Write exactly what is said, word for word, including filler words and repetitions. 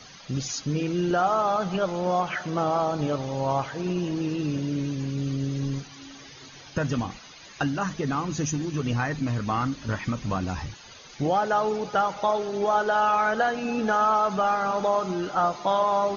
بسم الله الرحمن الرحیم۔ तर्जमा, अल्लाह के नाम से शुरू जो निहायत मेहरबान रहमत वाला है। वलौ तक़व्वल अलैना बअद अल